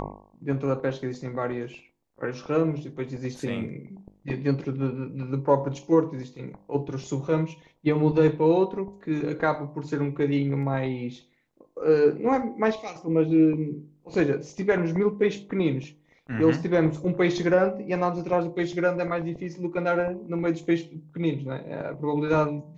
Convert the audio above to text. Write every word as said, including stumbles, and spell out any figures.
dentro da pesca existem várias, vários ramos, e depois existem, Sim. dentro de, de, de próprio desporto, existem outros sub-ramos, e eu mudei para outro que acaba por ser um bocadinho mais, uh, não é mais fácil, mas, uh, ou seja, se tivermos mil peixes pequeninos, uhum. ou se tivermos um peixe grande e andarmos atrás do peixe grande, é mais difícil do que andar no meio dos peixes pequeninos, não é? A probabilidade